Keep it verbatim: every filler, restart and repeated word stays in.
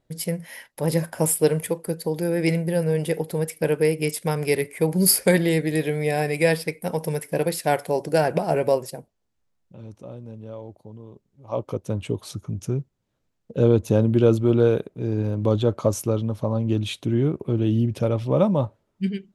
için bacak kaslarım çok kötü oluyor ve benim bir an önce otomatik arabaya geçmem gerekiyor. Bunu söyleyebilirim yani. Gerçekten otomatik araba şart oldu. Galiba araba alacağım. Evet, aynen ya, o konu hakikaten çok sıkıntı. Evet, yani biraz böyle e, bacak kaslarını falan geliştiriyor. Öyle iyi bir tarafı var ama